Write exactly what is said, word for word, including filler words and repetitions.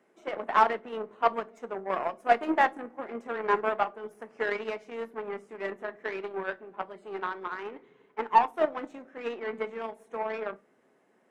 it without it being public to the world. So I think that's important to remember about those security issues when your students are creating work and publishing it online. And also, once you create your digital story or